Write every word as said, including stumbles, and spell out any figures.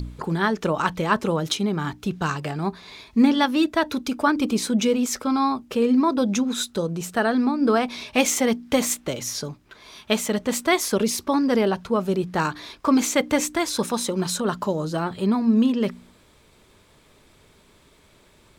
qualcun altro a teatro o al cinema ti pagano, nella vita tutti quanti ti suggeriscono che il modo giusto di stare al mondo è essere te stesso. Essere te stesso, rispondere alla tua verità, come se te stesso fosse una sola cosa e non mille